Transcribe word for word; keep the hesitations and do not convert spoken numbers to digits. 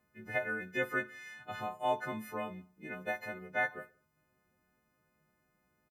Very different, uh, all come from, you know, that kind of a background.